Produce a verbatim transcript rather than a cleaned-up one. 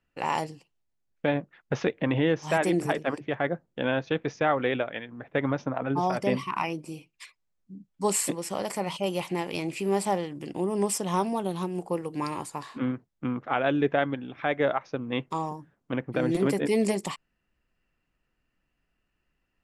الأقل. فاهم. بس يعني هي الساعة دي بتلحقي وهتنزل. تعملي فيها حاجة؟ يعني أنا شايف الساعة قليلة، يعني محتاجة مثلا على الأقل اه ساعتين. تلحق عادي. بص بص هقولك على حاجة، احنا يعني في مثل بنقوله نص الهم ولا الهم كله، بمعنى أصح. امم أمم. على الأقل تعمل حاجة أحسن من إيه؟ اه، من إنك ما ان تعملش. طب انت أنت تنزل